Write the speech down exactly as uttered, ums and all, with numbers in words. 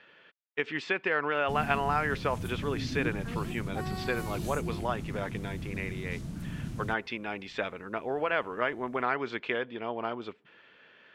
if you sit there and really allow, and allow yourself to just really sit in it for a few minutes and sit in like what it was like back in nineteen eighty-eight or nineteen ninety-seven or no, or whatever, right? When when I was a kid, you know, when I was a